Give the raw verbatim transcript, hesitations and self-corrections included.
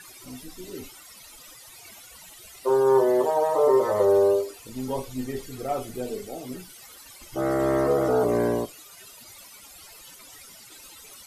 Não sei tudo isso. Eu não gosto de ver se o brado dela é bom, né?